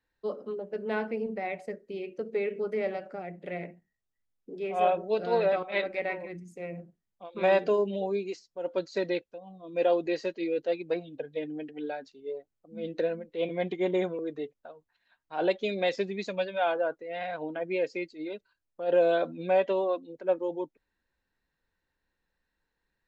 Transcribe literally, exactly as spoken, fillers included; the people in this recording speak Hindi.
तो मतलब ना कहीं बैठ सकती है, एक तो पेड़ पौधे अलग काट रहे हैं, ये आ, सब वो तो है। टावर मैं वगैरह की देखो, वजह से। मैं हम्म। तो मूवी इस पर्पज से देखता हूँ, मेरा उद्देश्य तो ये होता है कि भाई इंटरटेनमेंट मिलना चाहिए, अब मैं इंटरटेनमेंट के लिए मूवी देखता हूँ। हालांकि मैसेज भी समझ में आ जाते हैं, होना भी ऐसे ही चाहिए। पर अ, मैं तो मतलब रोबोट